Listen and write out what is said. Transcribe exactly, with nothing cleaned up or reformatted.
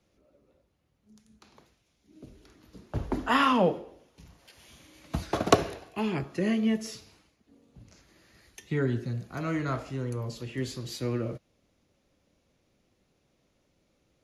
Ow! Ah, dang it. Here, Ethan, I know you're not feeling well, so here's some soda.